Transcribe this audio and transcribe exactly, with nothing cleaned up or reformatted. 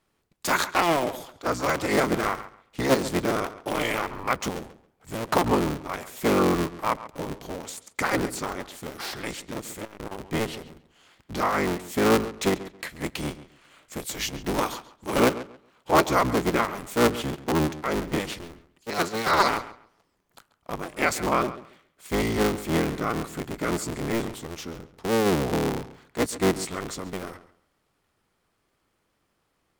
Tag auch, da seid ihr ja wieder. Hier ist wieder euer Matto. Willkommen bei Film ab und Prost. Keine Zeit für schlechte Filme und Bierchen. Dein Film-Tipp-Quickie für zwischendurch. Wohl? Heute haben wir wieder ein Filmchen und ein Bierchen. Ja, sehr. Aber erstmal vielen, vielen Dank für die ganzen Genesungswünsche. Puh, jetzt geht's langsam wieder.